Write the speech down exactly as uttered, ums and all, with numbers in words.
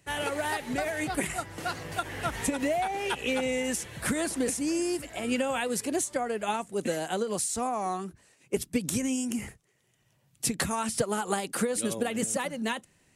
All right, Merry Christmas. Today is Christmas Eve, and you know, I was going to start it off with a, a little song. It's beginning to cost a lot like Christmas, oh, but I decided not